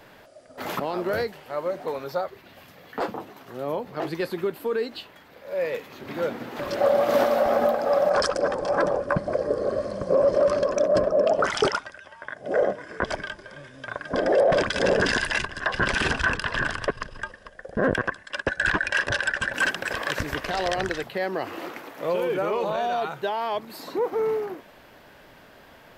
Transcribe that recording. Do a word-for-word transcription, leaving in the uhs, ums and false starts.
On, Greg. How are we pulling this up? Well, happens to get some good footage. Hey, should be good. This is the colour under the camera. Oh, Dude, oh, oh Dubs.